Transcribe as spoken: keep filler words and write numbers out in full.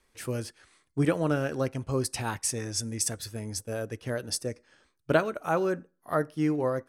which was, we don't want to like impose taxes and these types of things, the the carrot and the stick. But I would I would argue or